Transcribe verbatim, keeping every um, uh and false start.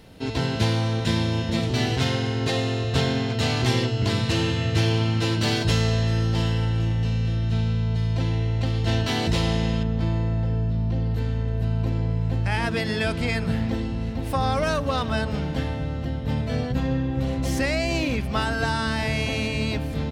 I've been looking for a woman, save my life.